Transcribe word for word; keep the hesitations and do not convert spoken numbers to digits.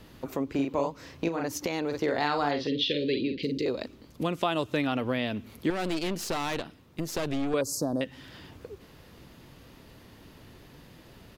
from people. You want to stand with your allies and show that you can do it. One final thing on Iran. You're on the inside, inside the U S Senate.